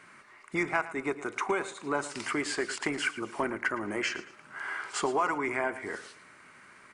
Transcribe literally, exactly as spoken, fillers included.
you have to get the twist less than three sixteenths from the point of termination. So what do we have here?